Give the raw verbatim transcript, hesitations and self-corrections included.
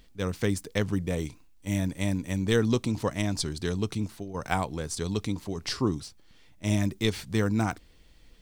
that are faced every day, and and and they're looking for answers. They're looking for outlets. They're looking for truth. And if they're not